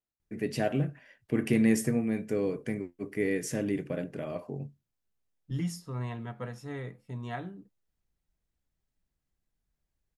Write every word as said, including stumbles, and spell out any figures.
de charla, porque en este momento tengo que salir para el trabajo. Listo, Daniel, me parece genial.